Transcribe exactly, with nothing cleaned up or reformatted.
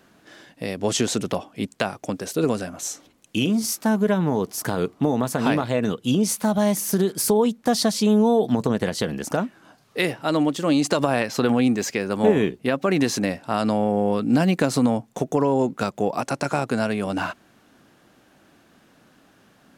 えー、募集するといったコンテストでございます。インスタグラムを使う、もうまさに今流行るの、はい、インスタ映えする、そういった写真を求めてらっしゃるんですか？えあのもちろんインスタ映え、それもいいんですけれども、ええ、やっぱりですね、あの何かその心がこう温かくなるような